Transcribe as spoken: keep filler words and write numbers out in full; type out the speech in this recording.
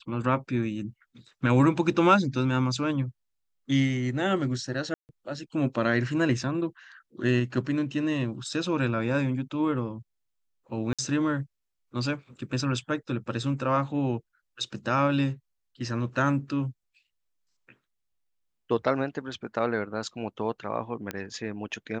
más rápido y me aburre un poquito más, entonces me da más sueño. Y nada, me gustaría saber, así como para ir finalizando, eh, ¿qué opinión tiene usted sobre la vida de un youtuber o, o un streamer? No sé, ¿qué piensa al respecto? ¿Le parece un trabajo respetable? Quizá no tanto. Totalmente respetable, ¿verdad? Es como todo trabajo, merece mucho tiempo.